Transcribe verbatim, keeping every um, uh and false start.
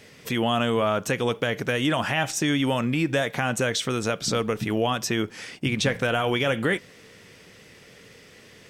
If you want to uh, take a look back at that, you don't have to. You won't need that context for this episode, but if you want to, you can check that out. We got a great